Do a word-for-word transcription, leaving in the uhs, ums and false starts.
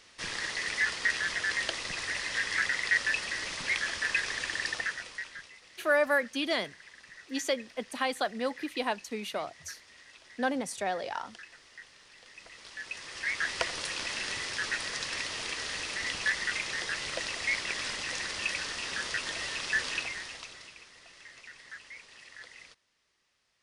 Forever it didn't. You said it tastes like milk if you have two shots. Not in Australia.